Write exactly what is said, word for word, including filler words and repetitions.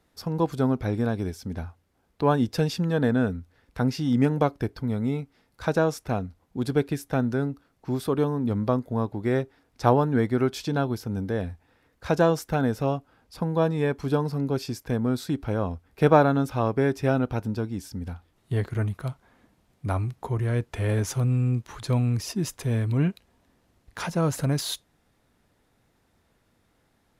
선거 부정을 발견하게 됐습니다. 또한 이천십 년에는 당시 이명박 대통령이 카자흐스탄, 우즈베키스탄 등 구소련 연방공화국의 자원 외교를 추진하고 있었는데 카자흐스탄에서 선관위의 부정선거 시스템을 수입하여 개발하는 사업에 제안을 받은 적이 있습니다. 예, 그러니까 남코리아의 대선 부정 시스템을 카자흐스탄에 수...